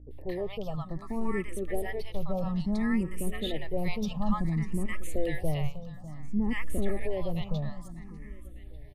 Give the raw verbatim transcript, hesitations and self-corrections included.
Curriculum report is presented for voting during the session of granting confidence next Thursday. Next article of inquiry.